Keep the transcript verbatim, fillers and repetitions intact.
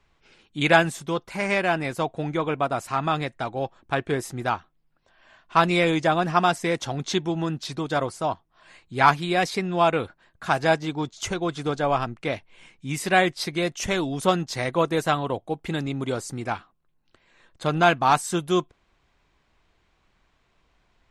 이란 수도 테헤란에서 공격을 받아 사망했다고 발표했습니다. 하니에 의장은 하마스의 정치부문 지도자로서 야히야 신와르 가자지구 최고 지도자와 함께 이스라엘 측의 최우선 제거 대상으로 꼽히는 인물이었습니다. 전날 마수드